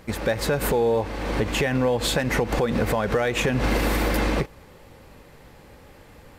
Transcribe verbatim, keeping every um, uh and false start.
It's better for a general central point of vibration.